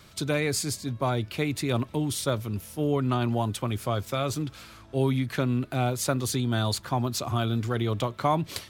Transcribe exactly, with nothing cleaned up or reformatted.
today, assisted by Katie on oh seven four nine one two five thousand, or you can uh, send us emails, comments at highland radio dot com.